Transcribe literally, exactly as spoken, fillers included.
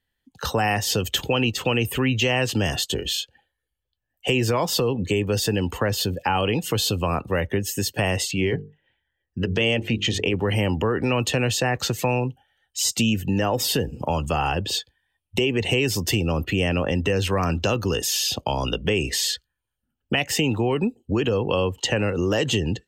class of twenty twenty-three Jazz Masters. Hayes also gave us an impressive outing for Savant Records this past year. The band features Abraham Burton on tenor saxophone, Steve Nelson on vibes, David Hazeltine on piano, and Desron Douglas on the bass. Maxine Gordon, widow of tenor legend